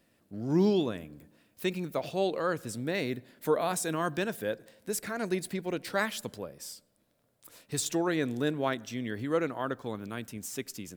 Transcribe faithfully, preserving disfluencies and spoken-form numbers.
ruling, thinking that the whole earth is made for us and our benefit, this kind of leads people to trash the place. Historian Lynn White Junior, he wrote an article in the nineteen sixties